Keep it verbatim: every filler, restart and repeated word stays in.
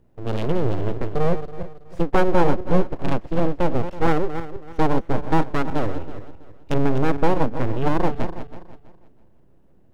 De la línea V tres, citando a la accidente visual sobre su trata de hoy. El mandato respondió a rechazar.